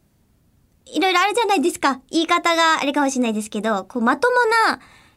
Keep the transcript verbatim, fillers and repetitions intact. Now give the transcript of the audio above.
いろいろあるじゃないですか。言い方があれかもしれないですけど、こう、まともな